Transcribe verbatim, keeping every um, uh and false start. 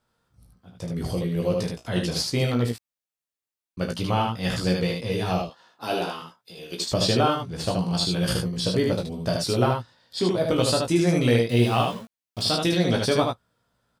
אתם יכולים לראות את אייג'סטין, אני מדגימה איך זה ב-איי אר על הרצפה שלה, ואפשר ממש ללכת במשאבי, ואתם רואים את ההצללה. שוב, אפל עושה טיזינג ל-איי אר, עושה טיזינג לצבע